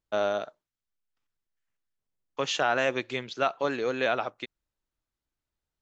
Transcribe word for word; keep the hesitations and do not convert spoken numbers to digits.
آه، خش عليا بالجيمز. لا قول لي قول لي العب جيم.